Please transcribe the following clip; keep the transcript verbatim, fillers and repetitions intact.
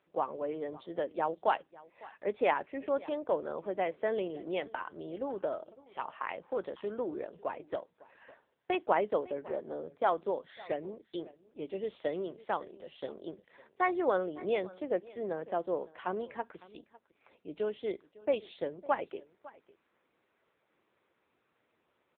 广为人知的妖怪。而且啊，据说天狗呢会在森林里面把迷路的小孩或者是路人拐走，被拐走的人呢叫做神隐，也就是神隐少女的神隐。在日文里面，这个字呢叫做 kamikakushi， 也就是被神怪给